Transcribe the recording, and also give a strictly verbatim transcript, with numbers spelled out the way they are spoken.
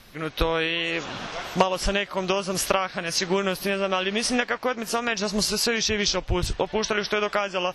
I malo sa nekom dozom straha, nesigurnosti, ne znam, ali mislim da kako odmicao meč da smo se sve više i više opuštali, što je dokazala